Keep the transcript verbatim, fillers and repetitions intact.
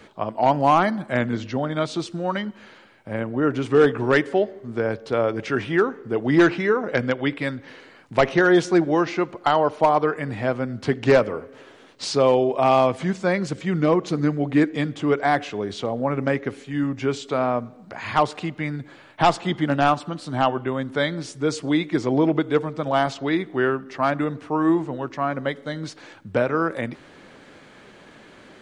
um, online and is joining us this morning. And we're just very grateful that uh, that you're here, that we are here, and that we can vicariously worship our Father in heaven together. So uh, a few things, a few notes, and then we'll get into it actually. So I wanted to make a few just uh, housekeeping housekeeping announcements and how we're doing things. This week is a little bit different than last week. We're trying to improve and we're trying to make things better. And